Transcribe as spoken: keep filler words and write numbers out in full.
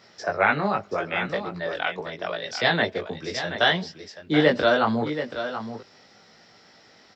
Serrano, actualment l'himne de la Comunitat Valenciana, que compleix cent anys, i l'entrada de la Mur.